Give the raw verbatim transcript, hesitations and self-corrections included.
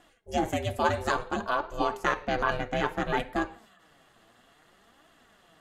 जैसे कि for example आप व्हाट्सएप पे मान लेते हैं या फिर लाइक